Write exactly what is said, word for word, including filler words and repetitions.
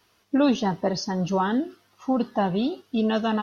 Pluja per Sant Joan, furta vi i no dóna pa.